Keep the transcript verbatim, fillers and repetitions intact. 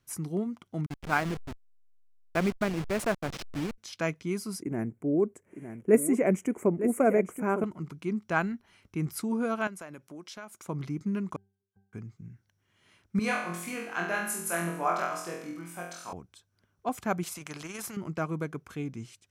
rund um die kleine Boot. Damit man ihn besser versteht, steigt Jesus in ein Boot, in ein Boot lässt sich ein Stück vom Ufer wegfahren und beginnt dann, den Zuhörern seine Botschaft vom liebenden Gott zu verkünden. Mir und vielen anderen sind seine Worte aus der Bibel vertraut. Oft habe ich sie gelesen und darüber gepredigt.